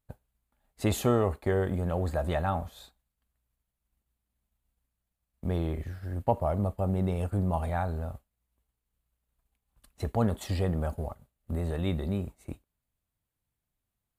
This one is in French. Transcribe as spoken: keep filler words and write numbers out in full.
C'est sûr qu'il y a une hausse de la violence. Mais je n'ai pas peur de me promener dans les rues de Montréal, là. C'est pas notre sujet numéro un. Désolé, Denis.